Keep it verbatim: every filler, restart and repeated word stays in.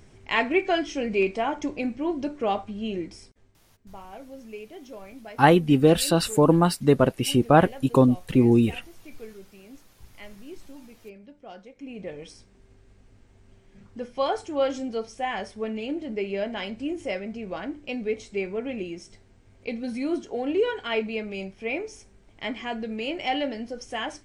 agricultural data to improve the crop yields. Hay diversas formas de participar y contribuir. The first versions of S A S were named in the year nineteen seventy-one, in which they were released. It was used only on I B M mainframes and had the main elements of S A S